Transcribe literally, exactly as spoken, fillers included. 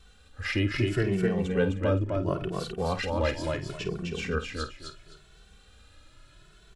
Her shapely fingernails red by the blood squashed light in the children's shirts.